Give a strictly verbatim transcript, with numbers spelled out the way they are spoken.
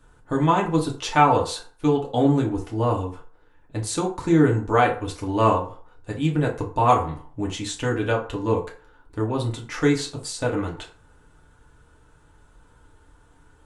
Her mind was a chalice filled only with love, and so clear and bright was the love that even at the bottom, when she stirred it up to look, there wasn't a trace of sediment.